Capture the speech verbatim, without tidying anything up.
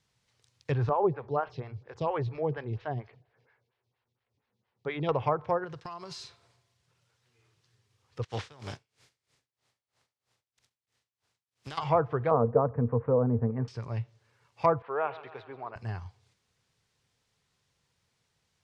It is always a blessing. It's always more than you think. But you know the hard part of the promise? The fulfillment. Not hard for God. God can fulfill anything instantly. Hard for us because we want it now.